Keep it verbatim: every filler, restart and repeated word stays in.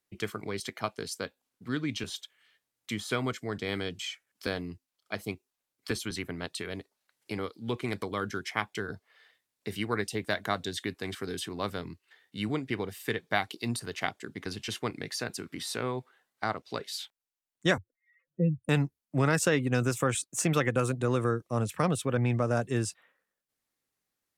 different ways to cut this that really just do so much more damage than I think this was even meant to. And, you know, looking at the larger chapter, if you were to take that God does good things for those who love him, you wouldn't be able to fit it back into the chapter because it just wouldn't make sense. It would be so out of place. Yeah. And, and when I say, you know, this verse seems like it doesn't deliver on its promise, what I mean by that is